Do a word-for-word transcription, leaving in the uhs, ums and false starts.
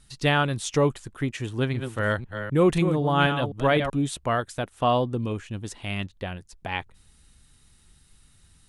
down and stroked the creature's living fur, noting the line of bright blue sparks that followed the motion of his hand down its back.